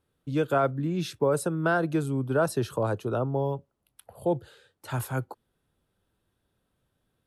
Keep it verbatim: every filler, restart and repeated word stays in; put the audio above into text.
یه قبلیش باعث مرگ زودرسش خواهد شد. اما خب تفکر